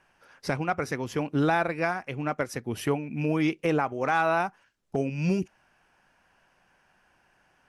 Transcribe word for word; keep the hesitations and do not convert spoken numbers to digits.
O sea, es una persecución larga, es una persecución muy elaborada, con mucho